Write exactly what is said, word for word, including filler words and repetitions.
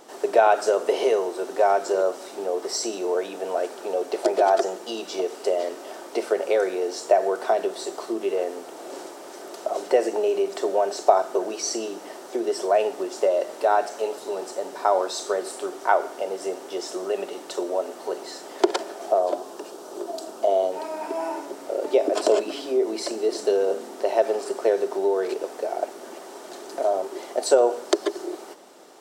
the gods of the hills, or the gods of, you know, the sea, or even like, you know, different gods in Egypt and different areas that were kind of secluded and um, designated to one spot. But we see through this language that God's influence and power spreads throughout and isn't just limited to one place. Um, and uh, yeah, and so we hear, we see this: the the heavens declare the glory of God. Um, and so